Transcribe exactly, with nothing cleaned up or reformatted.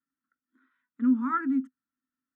En hoe harder die